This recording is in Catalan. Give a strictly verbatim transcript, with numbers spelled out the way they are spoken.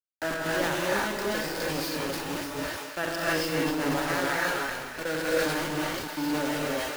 per